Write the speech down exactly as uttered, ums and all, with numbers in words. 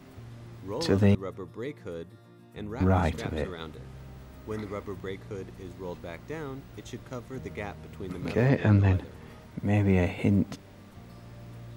Roll to the, the rubber brake hood and wrap right the straps around it. When the rubber brake hood is rolled back down, it should cover the gap between the metal okay, and, and then leather. Maybe a hint